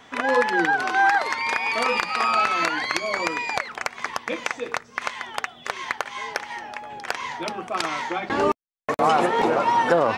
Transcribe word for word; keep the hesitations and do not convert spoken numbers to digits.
forty, thirty-five yards, pick six. Number five, back. Go.